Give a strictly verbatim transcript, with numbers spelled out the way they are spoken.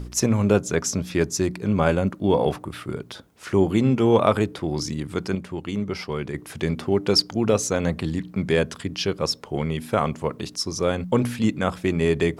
siebzehnhundertsechsundvierzig in Mailand uraufgeführt. Florindo Aretosi wird in Turin beschuldigt, für den Tod des Bruders seiner geliebten Beatrice Rasponi verantwortlich zu sein und flieht nach Venedig,